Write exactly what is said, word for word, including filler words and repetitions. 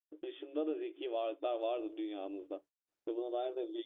dışında da zeki varlıklar vardı dünyamızda. Ve buna dair de